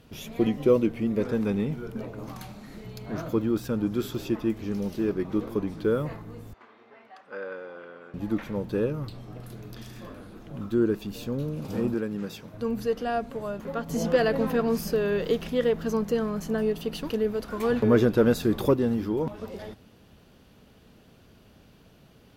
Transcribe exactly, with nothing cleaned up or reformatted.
Je suis producteur depuis une vingtaine d'années. D'accord. Je produis au sein de deux sociétés que j'ai montées avec d'autres producteurs, euh, du documentaire, de la fiction et de l'animation. Donc vous êtes là pour, pour participer à la conférence euh, écrire et présenter un scénario de fiction. Quel est votre rôle ? Moi j'interviens sur les trois derniers jours. Okay.